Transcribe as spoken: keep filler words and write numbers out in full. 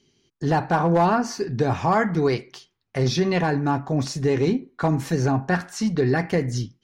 La paroisse de Hardwick est généralement considérée comme faisant partie de l'Acadie.